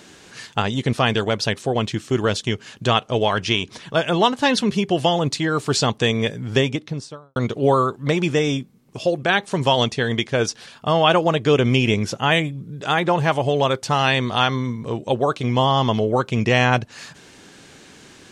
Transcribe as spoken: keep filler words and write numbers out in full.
Uh, you can find their website, four one two food rescue dot org. A lot of times when people volunteer for something, they get concerned, or maybe they hold back from volunteering because, oh, I don't want to go to meetings. I I don't have a whole lot of time. I'm a, a working mom. I'm a working dad.